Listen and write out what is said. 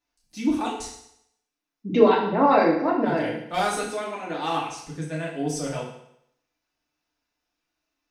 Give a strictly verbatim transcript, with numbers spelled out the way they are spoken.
Do you hunt? Do I? No, God no. Okay. Oh, that's why I wanted to ask, because then it also helps.